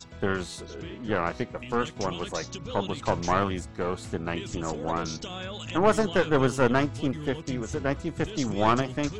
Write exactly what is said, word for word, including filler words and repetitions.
there's, you know, I think the first one was like called, was called Marley's Ghost in nineteen oh one. And wasn't there, there was a nineteen fifty, was it nineteen fifty-one, I think?